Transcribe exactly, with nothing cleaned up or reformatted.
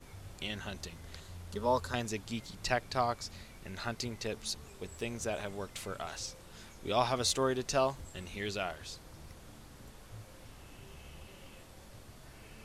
and hunting. Give all kinds of geeky tech talks and hunting tips with things that have worked for us. We all have a story to tell, and here's ours.